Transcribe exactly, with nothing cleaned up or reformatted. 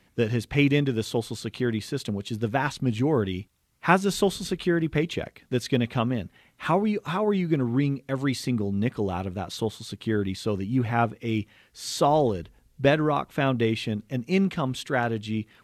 that has paid into the Social Security system, which is the vast majority, has a Social Security paycheck that's going to come in. How are you, how are you going to wring every single nickel out of that Social Security so that you have a solid bedrock foundation, an income strategy